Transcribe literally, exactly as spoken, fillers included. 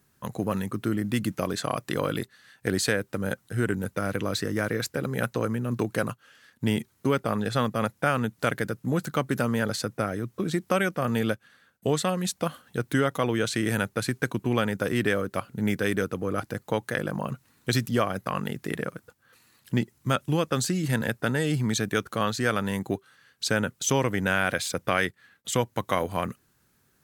kuvan niin kuin tyylin digitalisaatio, eli, eli se, että me hyödynnetään erilaisia järjestelmiä toiminnan tukena, niin tuetaan ja sanotaan, että tämä on nyt tärkeää, että muistakaa pitää mielessä tämä juttu. Sitten tarjotaan niille osaamista ja työkaluja siihen, että sitten kun tulee niitä ideoita, niin niitä ideoita voi lähteä kokeilemaan ja sitten jaetaan niitä ideoita. Niin mä luotan siihen, että ne ihmiset, jotka on siellä niin kuin sen sorvin ääressä tai soppakauhan